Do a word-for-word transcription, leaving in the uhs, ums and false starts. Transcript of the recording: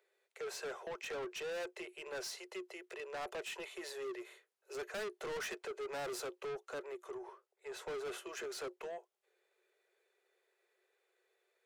ker se hoče odžejati in nasititi pri napačnih izvirih. Zakaj trošite denar za to, kar ni kruh, in svoj zaslužek za to,